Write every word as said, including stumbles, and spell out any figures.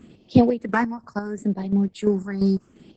Can't wait to buy more clothes and buy more jewelry